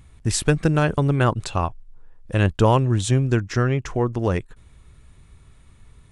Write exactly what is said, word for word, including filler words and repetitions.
They spent the night on the mountaintop, and at dawn resumed their journey toward the lake.